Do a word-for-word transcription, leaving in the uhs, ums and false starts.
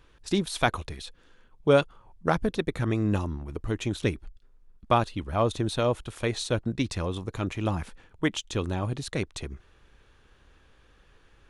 Steve's faculties were rapidly becoming numb with approaching sleep, but he roused himself to face certain details of the country life which till now had escaped him.